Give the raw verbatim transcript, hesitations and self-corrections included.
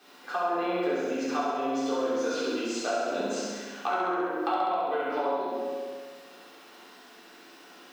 common name, because these common names don't exist for these specimens. I would, I'm not going to call it